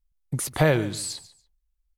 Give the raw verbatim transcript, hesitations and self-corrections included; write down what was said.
expose,